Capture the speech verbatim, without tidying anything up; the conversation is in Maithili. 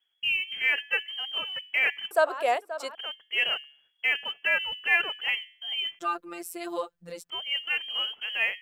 सबके चित्र में से हो दृष्टि